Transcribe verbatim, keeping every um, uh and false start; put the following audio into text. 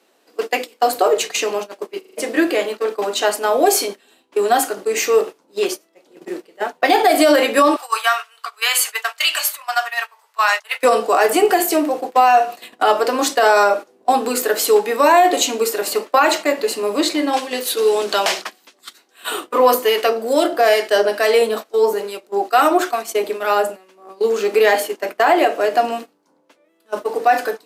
Вот таких толстовочек еще можно купить. Эти брюки, они только вот сейчас на осень, и у нас как бы еще есть такие брюки, да. Понятное дело, ребенку, я, как бы, я себе там три костюма, например, покупаю. Ребенку один костюм покупаю, потому что он быстро все убивает, очень быстро все пачкает. То есть мы вышли на улицу, он там просто, это горка, это на коленях ползание по камушкам всяким разным, лужи, грязь и так далее. Поэтому покупать какие